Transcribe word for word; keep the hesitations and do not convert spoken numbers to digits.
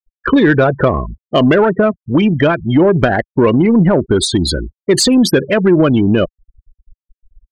Clear dot com. America, we've got your back for immune health this season. It seems that everyone you know